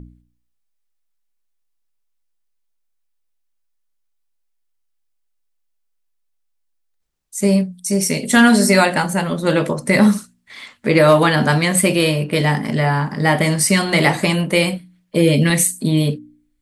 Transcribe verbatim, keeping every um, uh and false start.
Sí, sí, sí. Yo no sé si va a alcanzar un solo posteo, pero bueno, también sé que, que la, la, la atención de la gente eh, no es